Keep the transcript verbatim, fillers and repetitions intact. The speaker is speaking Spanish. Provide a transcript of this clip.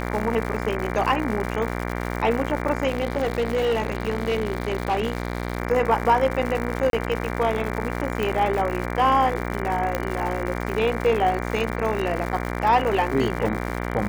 cómo es el procedimiento. Hay muchos, hay muchos procedimientos, depende de la región del, del país. Entonces va, va a depender mucho de qué tipo de área que comiste, si era la oriental, la, la del occidente, la del centro, la de la capital o la andina. Sí, con,